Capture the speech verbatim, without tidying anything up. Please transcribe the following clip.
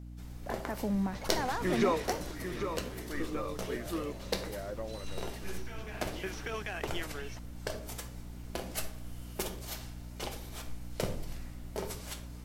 Está con más trabajo. You don't, you don't, please no, please. Yeah, I don't want to know. It's still got humorous.